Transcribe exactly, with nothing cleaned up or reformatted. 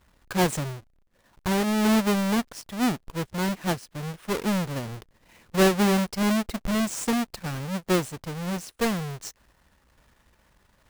Cousin, I am leaving next week with my husband for England, where we intend to pass some time visiting his friends.